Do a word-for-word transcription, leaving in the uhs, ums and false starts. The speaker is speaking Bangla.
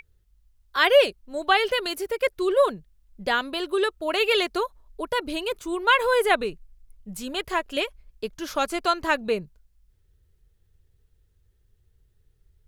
আরে, মোবাইলটা মেঝে থেকে তুলুন। ডাম্বেলগুলো পড়ে গেলে তো ওটা ভেঙে চুরমার হয়ে যাবে। জিমে থাকলে একটু সচেতন থাকবেন।